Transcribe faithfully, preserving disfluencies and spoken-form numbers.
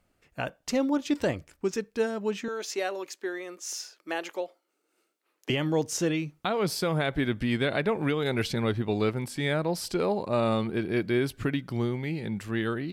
Uh, Tim, what did you think? Was it uh, was your Seattle experience magical? The Emerald City? I was so happy to be there. I don't really understand why people live in Seattle still. Um, it, it is pretty gloomy and dreary.